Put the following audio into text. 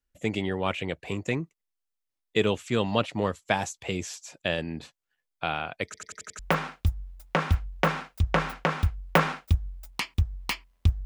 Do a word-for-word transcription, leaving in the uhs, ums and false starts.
thinking you're watching a painting, it'll feel much more fast-paced and uh, ex-